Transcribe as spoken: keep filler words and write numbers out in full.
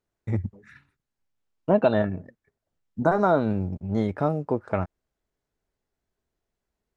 なんかね、ダナンに韓国から